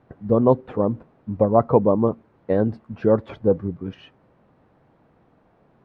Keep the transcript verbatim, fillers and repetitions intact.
Donald Trump, Barack Obama, and George W. Bush.